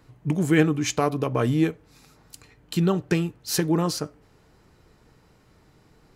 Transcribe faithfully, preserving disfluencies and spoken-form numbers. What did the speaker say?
do governo do estado da Bahia, que não tem segurança.